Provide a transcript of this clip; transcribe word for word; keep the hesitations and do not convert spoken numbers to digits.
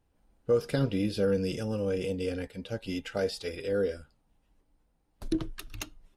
Both counties are in the Illinois-Indiana-Kentucky tri-state area.